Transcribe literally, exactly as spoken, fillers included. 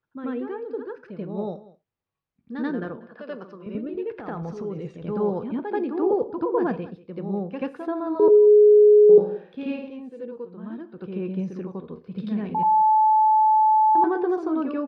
まあ、意外となくても、なんだろう、例えばそのウェブディレクターもそうですけど、やっぱりどうどこまで行ってもお客様の経験すること、まるっと経験することってできないんで、たまたまその業